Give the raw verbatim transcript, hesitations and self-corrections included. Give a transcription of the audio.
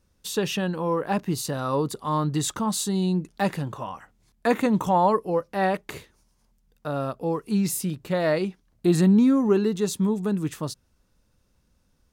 session or episode on discussing Eckankar. Eckankar or Ek uh, or E C K is a new religious movement which was